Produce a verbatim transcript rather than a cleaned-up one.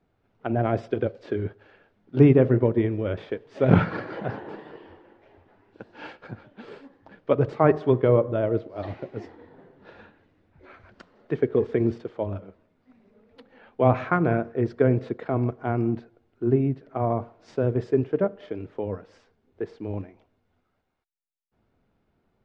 And then I stood up to lead everybody in worship. So, but the tights will go up there as well. As difficult things to follow. Well, Hannah is going to come and lead our service introduction for us this morning.